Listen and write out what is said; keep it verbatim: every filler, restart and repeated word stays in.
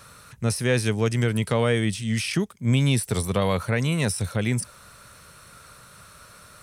На связи Владимир Николаевич Ющук, министр здравоохранения Сахалинска.